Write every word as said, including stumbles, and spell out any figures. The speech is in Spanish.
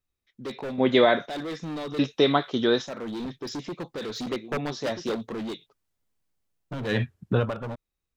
de cómo llevar, tal vez no del tema que yo desarrollé en específico, pero sí de cómo se hacía un proyecto. Ok, de la parte